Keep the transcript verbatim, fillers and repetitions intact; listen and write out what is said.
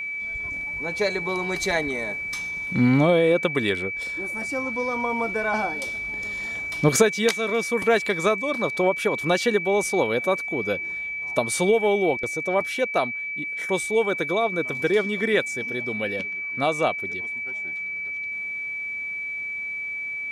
Вначале было мычание. Ну, это ближе. Но сначала была мама дорогая. Ну, кстати, если рассуждать как Задорнов, то вообще вот вначале было слово. Это откуда? Там слово логос. Это вообще там, что слово это главное, это в Древней Греции придумали, на Западе.